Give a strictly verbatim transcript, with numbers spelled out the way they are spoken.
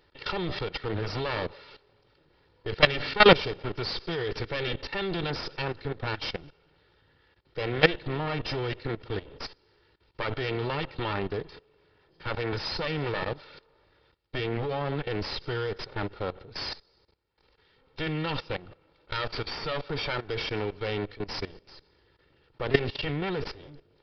comfort from his love, if any fellowship with the Spirit, if any tenderness and compassion, then make my joy complete by being like-minded, having the same love, being one in spirit and purpose. Do nothing out of selfish ambition or vain conceit, but in humility